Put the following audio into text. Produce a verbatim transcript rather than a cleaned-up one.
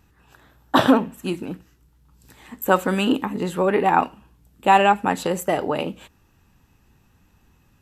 Excuse me. So for me, I just wrote it out, got it off my chest that way.